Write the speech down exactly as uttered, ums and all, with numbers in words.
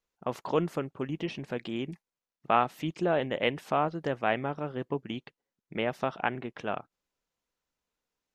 Aufgrund von politischen Vergehen war Fiedler in der Endphase der Weimarer Republik mehrfach angeklagt.